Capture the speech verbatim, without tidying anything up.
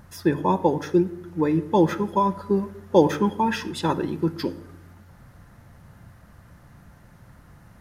穗花报春为报春花科报春花属下的一个种。